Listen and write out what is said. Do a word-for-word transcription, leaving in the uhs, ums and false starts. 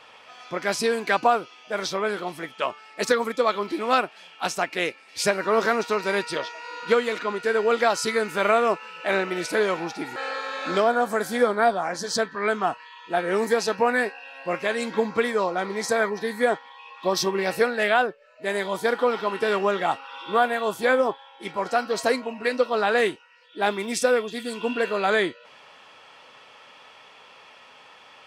porque ha sido incapaz de resolver el conflicto. Este conflicto va a continuar hasta que se reconozcan nuestros derechos. Y hoy el comité de huelga sigue encerrado en el Ministerio de Justicia. No han ofrecido nada, ese es el problema. La denuncia se pone porque han incumplido la ministra de Justicia con su obligación legal de negociar con el comité de huelga. No ha negociado y por tanto está incumpliendo con la ley. La ministra de Justicia incumple con la ley.